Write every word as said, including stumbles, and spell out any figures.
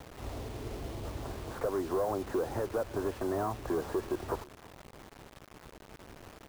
Discovery's rolling to a heads-up position now to assist its performance.